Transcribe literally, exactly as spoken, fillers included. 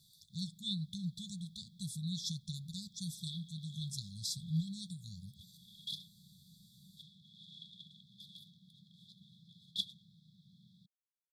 al quinto un tiro di tacco finisce tra braccio e fianco di Gonzalez, non è rigore.